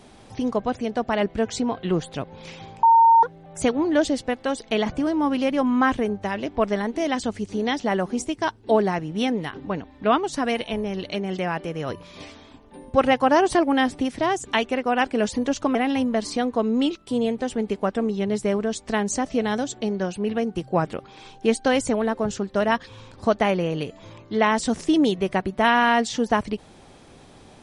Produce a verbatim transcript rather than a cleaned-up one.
cinco por ciento para el próximo lustro. Según los expertos, el activo inmobiliario más rentable por delante de las oficinas, la logística o la vivienda. Bueno, lo vamos a ver en el, en el debate de hoy. Por recordaros algunas cifras, hay que recordar que los centros comerán la inversión con mil quinientos veinticuatro millones de euros transaccionados en dos mil veinticuatro. Y esto es según la consultora J L L. La Socimi de capital sudafricana